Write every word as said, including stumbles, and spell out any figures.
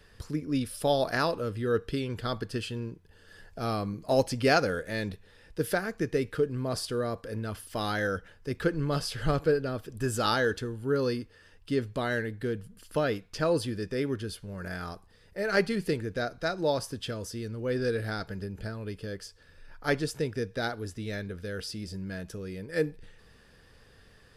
completely fall out of European competition um, altogether. And the fact that they couldn't muster up enough fire, they couldn't muster up enough desire to really give Bayern a good fight tells you that they were just worn out. And I do think that that, that loss to Chelsea and the way that it happened in penalty kicks, I just think that that was the end of their season mentally. And, and